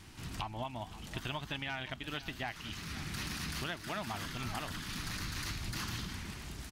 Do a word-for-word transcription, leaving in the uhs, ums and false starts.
Vamos, vamos, que tenemos que terminar el capítulo este ya aquí. ¿Tú eres bueno o malo? Tú eres malo.